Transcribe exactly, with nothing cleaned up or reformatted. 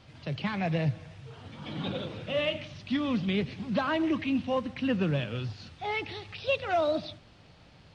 to Canada. Excuse me, I'm looking for the Clitheroes. Uh, Clitheroes?